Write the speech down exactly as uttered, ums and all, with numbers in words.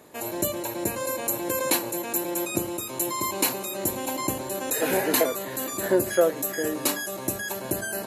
That's fucking crazy.